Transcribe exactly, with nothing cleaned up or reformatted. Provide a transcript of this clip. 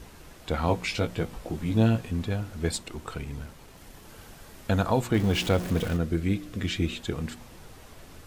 der Hauptstadt der Bukowina in der Westukraine. Eine aufregende Stadt mit einer bewegten Geschichte und